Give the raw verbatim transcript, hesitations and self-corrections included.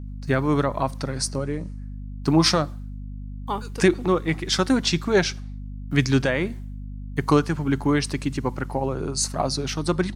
то я б вибрав автора історії. Тому що ти, ну, що ти очікуєш від людей, як коли ти публікуєш такі типу, приколи з фразою, що заберіть